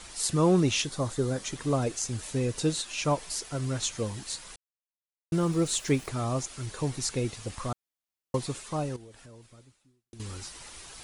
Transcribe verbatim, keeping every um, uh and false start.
Smolny shut off electric lights in theatres, shops and restaurants, a number of streetcars, and confiscated the private stores of firewood held by the fuel dealers.